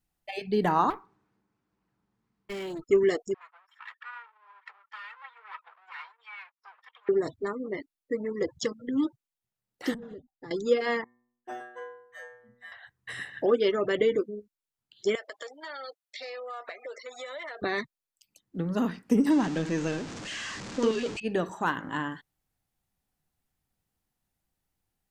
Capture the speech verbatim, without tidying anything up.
đi, đi đó. À, du lịch nhưng mà vẫn phải có kinh tế mới du lịch được vậy nha. Tôi thích du lịch lắm nè. Tôi du lịch trong nước, tôi du lịch tại gia. Ủa vậy rồi bà đi được vậy là bà tính ờ, theo ờ, bản đồ thế giới hả bà? Đúng rồi, tính theo bản đồ thế giới. Tôi Ừ. đi được khoảng à